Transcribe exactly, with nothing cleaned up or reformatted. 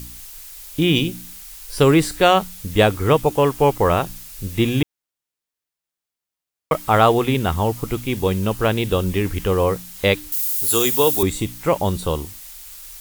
ই সৰিস্কা ব্যাঘ্ৰ প্ৰকল্পৰ পৰা দিল্লী আৰাৱলী নাহৰফুটুকী বন্যপ্ৰাণী দণ্ডিৰ ভিতৰৰ এক জৈৱ বৈচিত্ৰ্য অঞ্চল।